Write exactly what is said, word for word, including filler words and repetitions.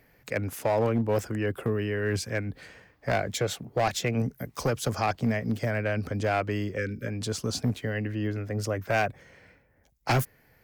and following both of your careers and uh, just watching clips of Hockey Night in Canada and Punjabi and, and just listening to your interviews and things like that, I've